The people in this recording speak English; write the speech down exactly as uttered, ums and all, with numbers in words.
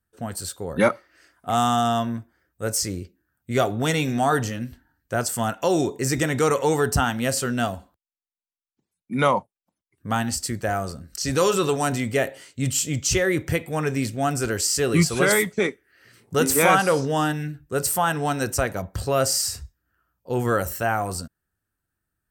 points to score. Yep. Um, let's see. You got winning margin. That's fun. Oh, is it going to go to overtime? Yes or no? No. Minus two thousand. See, those are the ones you get. You you cherry pick one of these ones that are silly. You so cherry let's, pick. Let's yes. find a one. Let's find one that's like a plus over a thousand.